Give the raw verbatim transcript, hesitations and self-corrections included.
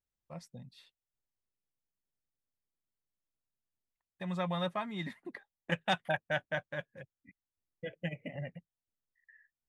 Bastante. Temos a banda Família.